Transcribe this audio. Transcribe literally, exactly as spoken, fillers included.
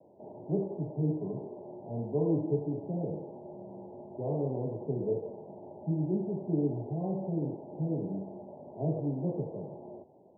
flipped the paper and very quickly said, John went on to say that he was interested in how things change as we look at them.